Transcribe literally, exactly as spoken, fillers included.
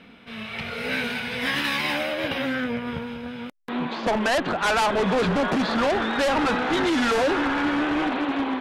cent mètres, à l'arbre gauche, bon plus long, ferme, fini long.